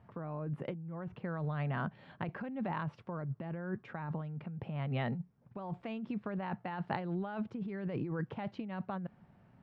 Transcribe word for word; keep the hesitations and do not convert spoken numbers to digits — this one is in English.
Roads in North Carolina. I couldn't have asked for a better traveling companion. Well, thank you for that, Beth. I love to hear that you were catching up on the